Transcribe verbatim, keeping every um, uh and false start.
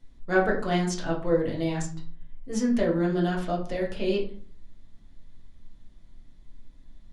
Robert glanced upward and asked, "Isn't there room enough up there, Kate?"